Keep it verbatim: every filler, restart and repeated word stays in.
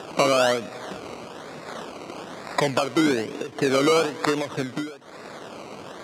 para compartir este dolor que hemos sentido.